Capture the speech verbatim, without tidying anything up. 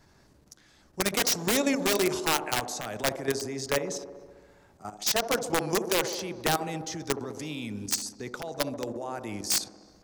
When it gets really, really hot outside, like it is these days, uh, shepherds will move their sheep down into the ravines. They call them the wadis.